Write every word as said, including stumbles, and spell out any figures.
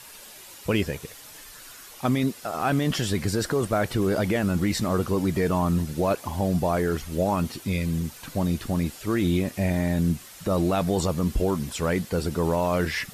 What do you think? I mean, I'm interested because this goes back to, again, a recent article that we did on what home buyers want in twenty twenty-three and the levels of importance, right? Does a garage